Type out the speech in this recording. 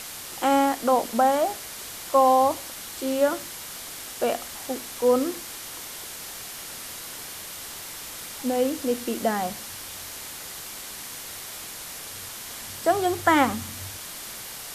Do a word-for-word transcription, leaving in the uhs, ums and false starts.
A độ B cô chia vẹo hụt cuốn lấy lịch bị đài chống những tàng